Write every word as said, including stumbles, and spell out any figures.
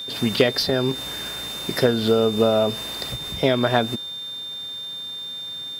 rejects him because of uh, him having